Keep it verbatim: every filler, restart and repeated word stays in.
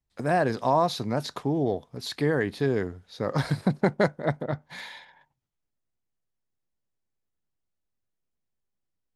That is awesome. That's cool. That's scary too. So